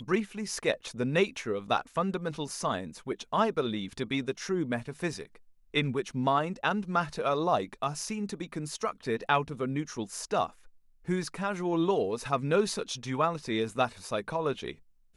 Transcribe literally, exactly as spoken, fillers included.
briefly sketch the nature of that fundamental science which I believe to be the true metaphysic, in which mind and matter alike are seen to be constructed out of a neutral stuff, whose causal laws have no such duality as that of psychology.